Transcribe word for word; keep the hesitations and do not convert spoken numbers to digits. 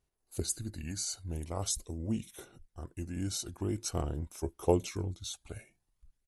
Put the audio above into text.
Festivities may last a week and it is a great time for cultural display.